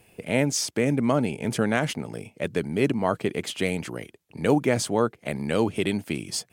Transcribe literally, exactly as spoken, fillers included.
and spend money internationally at the mid-market exchange rate. No guesswork and no hidden fees.